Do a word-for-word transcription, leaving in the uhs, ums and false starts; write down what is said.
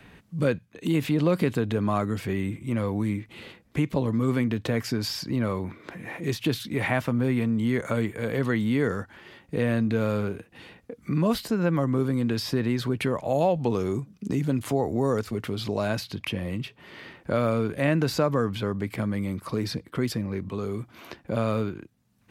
But if you look at the demography, you know, we people are moving to Texas. You know, it's just half a million year uh, every year, and uh, most of them are moving into cities which are all blue. Even Fort Worth, which was the last to change, uh, and the suburbs are becoming increasingly blue. Uh,